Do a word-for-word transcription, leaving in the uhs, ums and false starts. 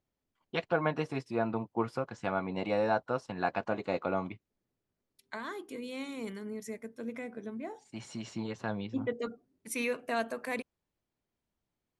Y actualmente estoy estudiando un curso que se llama Minería de Datos en la Católica de Colombia. Ay, qué bien, la Universidad Católica de Colombia. Sí, sí, sí, esa Y misma. te to- sí, te va a tocar